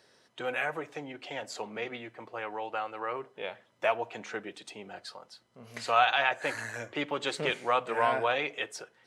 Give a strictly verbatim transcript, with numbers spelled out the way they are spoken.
doing everything you can so maybe you can play a role down the road, yeah. that will contribute to team excellence. Mm-hmm. So I, I think people just get rubbed the yeah. wrong way. It's